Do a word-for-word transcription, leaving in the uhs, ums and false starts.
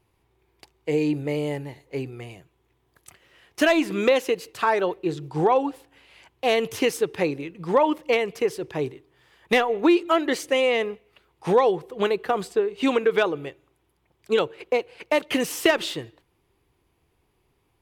Amen, amen. Today's message title is Growth Anticipated. Growth Anticipated. Now, we understand growth when it comes to human development. You know, at, at conception,